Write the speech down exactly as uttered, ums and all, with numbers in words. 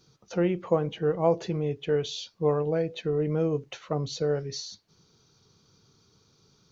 Three-pointer altimeters were later removed from service.